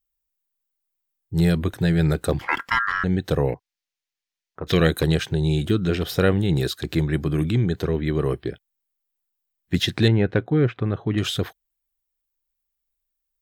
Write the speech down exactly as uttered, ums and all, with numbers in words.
необыкновенно комфортное метро, которое, конечно, не идет даже в сравнении с каким-либо другим метро в Европе. Впечатление такое, что находишься в